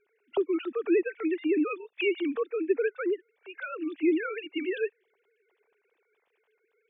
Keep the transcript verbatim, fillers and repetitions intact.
Todos los papeles están diciendo algo que es importante para España y cada uno tiene ya legitimidades.